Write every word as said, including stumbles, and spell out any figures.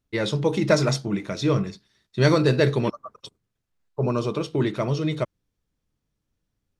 Ya son poquitas las publicaciones. Si me hago entender, como nosotros, como nosotros publicamos únicamente.